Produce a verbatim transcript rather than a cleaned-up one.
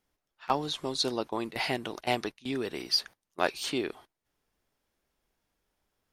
How is Mozilla going to handle ambiguities, like Q?